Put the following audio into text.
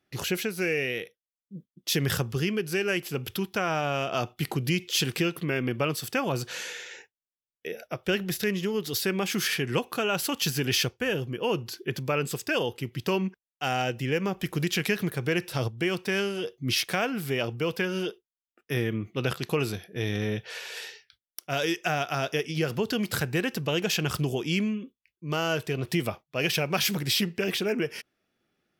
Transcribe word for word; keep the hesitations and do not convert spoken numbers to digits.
אני חושב שזה, כשמחברים את זה להתלבטות הפיקודית של קירק מבלנס אוף טרור, אז הפרק בסטרנג' ניו וורלדס עושה משהו שלא קל לעשות, שזה לשפר מאוד את בלנס אוף טרור, כי פתאום הדילמה הפיקודית של קירק מקבלת הרבה יותר משקל, והרבה יותר, לא יודע איך לקרוא לזה, היא הרבה יותר מתחדדת ברגע שאנחנו רואים מה האלטרנטיבה, ברגע שממש מקדישים פרק שלהם